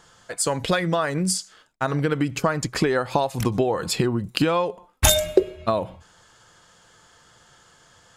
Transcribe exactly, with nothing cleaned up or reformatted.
Right, so I'm playing mines, and I'm going to be trying to clear half of the boards. Here we go. Oh.